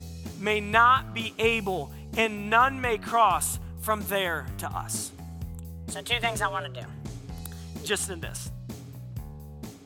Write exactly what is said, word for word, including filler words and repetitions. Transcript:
may not be able, and none may cross from there to us. So two things I want to do. Just in this.